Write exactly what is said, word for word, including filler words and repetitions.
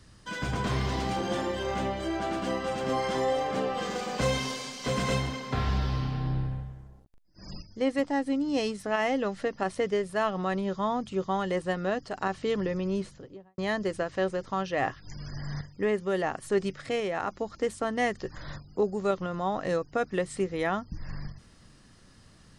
Les États-Unis et Israël ont fait passer des armes en Iran durant les émeutes, affirme le ministre iranien des Affaires étrangères. Le Hezbollah se dit prêt à apporter son aide au gouvernement et au peuple syrien.